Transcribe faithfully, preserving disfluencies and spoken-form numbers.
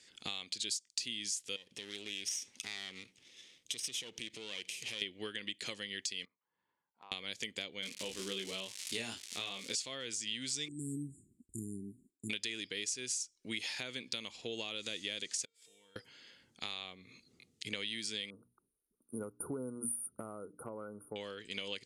um, to just tease the, the release, um, just to show people like, hey, we're going to be covering your team. Um, and I think that went over really well. Yeah. Um, as far as using them um, on a daily basis, we haven't done a whole lot of that yet, except for, um, you know, using, you know, twins uh, coloring for, you know, like